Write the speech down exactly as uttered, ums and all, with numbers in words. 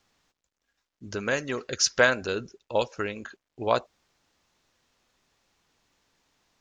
The menu expanded, offering what